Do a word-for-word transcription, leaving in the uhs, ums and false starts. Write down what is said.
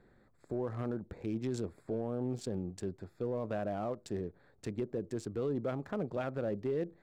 four hundred pages of forms and to, to fill all that out to, to get that disability. But I'm kind of glad that I did.